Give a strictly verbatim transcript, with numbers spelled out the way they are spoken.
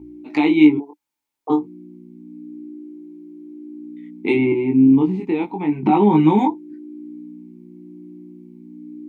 la calle, ¿no? Eh, no sé si te había comentado o no,